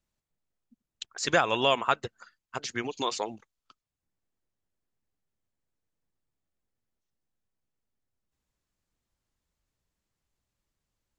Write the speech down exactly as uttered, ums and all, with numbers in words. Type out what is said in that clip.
سيبها على الله، ما حد ما حدش بيموت ناقص عمر.